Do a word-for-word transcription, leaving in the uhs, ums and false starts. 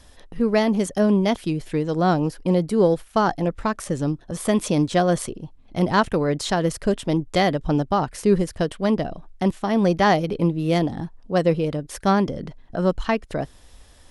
who ran his own nephew through the lungs in a duel fought in a paroxysm of sentient jealousy, and afterwards shot his coachman dead upon the box through his coach window, and finally died in Vienna, whether he had absconded, of a pike thrust.